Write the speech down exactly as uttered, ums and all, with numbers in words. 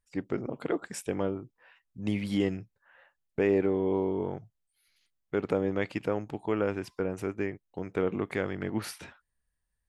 que pues no creo que esté mal ni bien, pero, pero también me ha quitado un poco las esperanzas de encontrar lo que a mí me gusta.